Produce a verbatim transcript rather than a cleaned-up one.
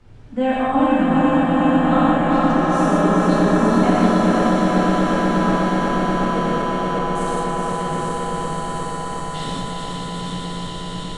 There are